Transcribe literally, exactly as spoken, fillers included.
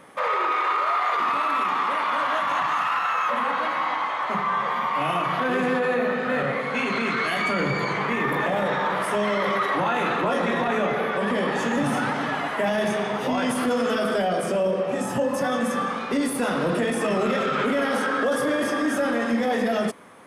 Uh, hey, hey, hey, hey, me, me, actor, me. Alright, so why, why be quiet? Okay, so this guys, he's feeling left out. So his hometown is Ilsan. Okay, so we're gonna, we're gonna ask what's famous in Ilsan, and you guys gotta.